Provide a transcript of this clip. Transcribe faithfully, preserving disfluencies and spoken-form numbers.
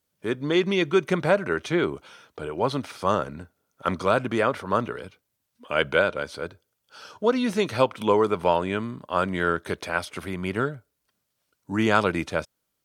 It made me a good competitor, too, but it wasn't fun. I'm glad to be out from under it. I bet, I said. What do you think helped lower the volume on your catastrophe meter? Reality test.